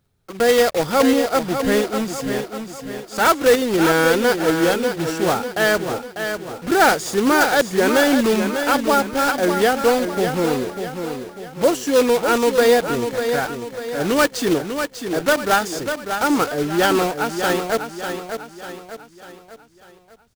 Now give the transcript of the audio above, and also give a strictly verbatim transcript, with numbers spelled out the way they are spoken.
bɛyɛ ɔhamu abupen nsia saa bere yi nyinaa na awia no gu so a ɛbɔ bra sima aduanan num abɔ apa awia donko ho bosuo no ano bɛyɛ den kakra ɛno akyi no ɛbɛbra ase ama awia no asan